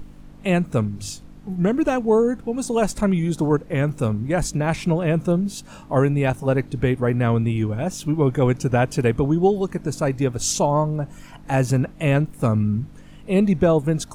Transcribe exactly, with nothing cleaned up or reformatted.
Anthems. Remember that word? When was the last time you used the word anthem? Yes, national anthems are in the athletic debate right now in the U S. We won't go into that today, but we will look at this idea of a song as an anthem. Andy Bell, Vince